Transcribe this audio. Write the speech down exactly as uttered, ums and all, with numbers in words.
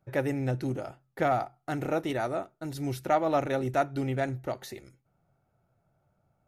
decadent natura que, en retirada, ens mostrava la realitat d'un hivern pròxim.